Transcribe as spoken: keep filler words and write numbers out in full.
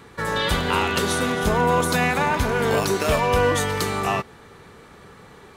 I listened close and I heard the ghost.